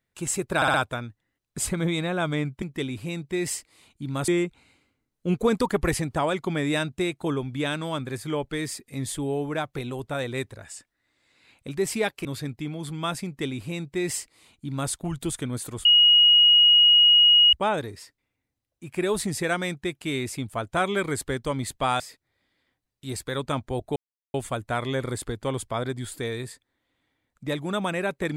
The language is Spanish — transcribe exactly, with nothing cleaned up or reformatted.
qué se tratan, se me viene a la mente inteligentes y más que un cuento que presentaba el comediante colombiano Andrés López en su obra Pelota de Letras. Él decía que nos sentimos más inteligentes y más cultos que nuestros padres. Y creo sinceramente que sin faltarle respeto a mis padres, y espero tampoco faltarle respeto a los padres de ustedes, de alguna manera terminamos